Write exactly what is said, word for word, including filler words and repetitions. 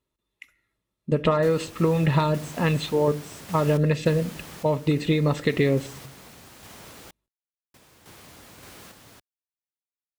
The trio's plumed hats and swords are reminiscent of the Three Musketeers.